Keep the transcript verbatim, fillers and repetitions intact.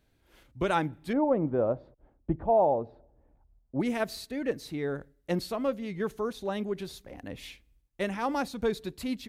But I'm doing this because we have students here, and some of you, your first language is Spanish. And how am I supposed to teach